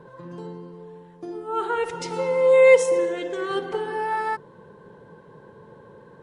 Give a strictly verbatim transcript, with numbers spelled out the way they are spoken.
I've tasted the best.